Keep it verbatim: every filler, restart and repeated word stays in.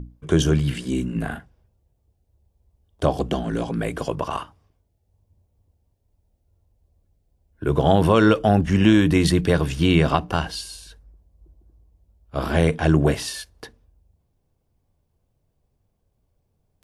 oliviers nains, tordant leurs maigres bras. Le grand vol anguleux des éperviers rapaces, raie à l'ouest,